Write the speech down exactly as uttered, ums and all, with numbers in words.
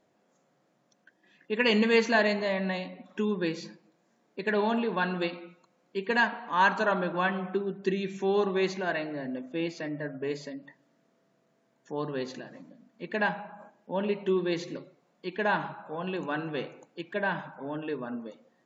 ఇక్కడ ఎన్ని వేస్లో అరేంజ్ అయ్యి ఉన్నాయి? Two ways. ఇక్కడ ఓన్లీ వన్ వే. ఇక్కడ ఆర్థోరాంబిక్ one two three four వేస్లో arrange అయ్యండి. Face centre base centre four వేస్లో arrange అయ్యండి. ఇక్కడ ఓన్లీ టూ వేస్లో. ఇక్కడ ఓన్లీ వన్ వే. ఇక్కడ ఓన్లీ వన్ వే.